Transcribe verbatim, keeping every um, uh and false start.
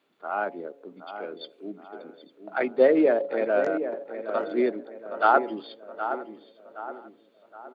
políticas públicas. A ideia era trazer dados, dados, dados